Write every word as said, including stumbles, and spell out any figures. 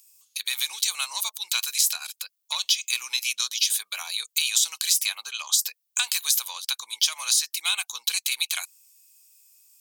e benvenuti a una nuova puntata di Start. Oggi è lunedì dodici febbraio e io sono Cristiano Dell'Oste. Anche questa volta cominciamo la settimana con tre temi tratti.